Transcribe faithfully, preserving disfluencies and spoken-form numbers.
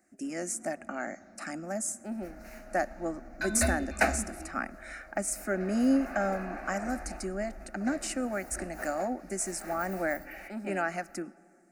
ideas that are timeless, mm-hmm. that will withstand the test of time. As for me, um, I love to do it. I'm not sure where it's going to go. This is one where, mm-hmm. you know, I have to